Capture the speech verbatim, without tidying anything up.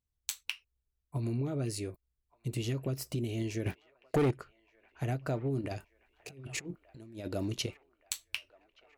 Omu mwabazyo nitwijja kuba tutiineho enjura kureka hariho akabunda k'ebicu n'omuyaga mukye.